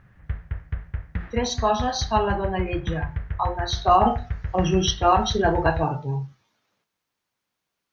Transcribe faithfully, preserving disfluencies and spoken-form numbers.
Tres coses fan la dona lletja: el nas tort, els ulls torts i la boca torta.